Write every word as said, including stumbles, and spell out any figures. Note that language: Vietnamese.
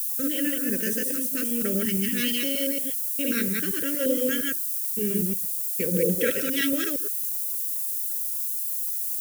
có nghĩa là người ta sẽ song song đồng hành hai cái cái bằng cấp đó luôn đó, ừ, kiểu bổ trợ cho nhau á.